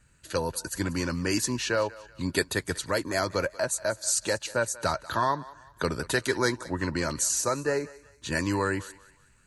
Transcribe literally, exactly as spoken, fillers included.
Phillips. It's going to be an amazing show. You can get tickets right now. Go to s f sketch fest dot com. Go to the ticket link. We're going to be on Sunday, January